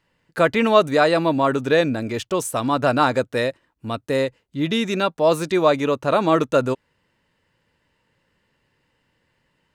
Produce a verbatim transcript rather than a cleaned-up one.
ಕಠಿಣ್ವಾದ್ ವ್ಯಾಯಾಮ ಮಾಡುದ್ರೆ ನಂಗೆಷ್ಟೋ ಸಮಾಧಾನ ಆಗತ್ತೆ ಮತ್ತೆ ಇಡೀ ದಿನ ಪಾಸಿಟಿವ್ ಆಗಿರೋ ಥರ ಮಾಡತ್ತದು.